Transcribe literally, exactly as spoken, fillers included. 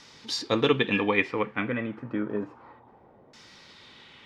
a little bit in the way. So what I'm going to need to do is